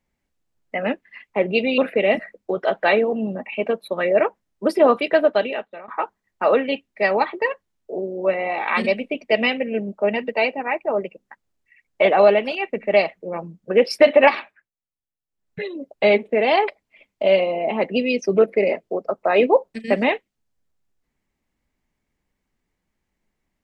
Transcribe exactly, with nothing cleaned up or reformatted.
تمام. هتجيبي صدور فراخ وتقطعيهم حتت صغيره. بصي هو في كذا طريقه بصراحه، هقول لك واحده وعجبتك تمام المكونات بتاعتها معاكي اقول لك. الاولانيه في الفراخ، ما جبتش سيره اللحم. الفراخ، آه، هتجيبي صدور فراخ وتقطعيهم. مم. تمام.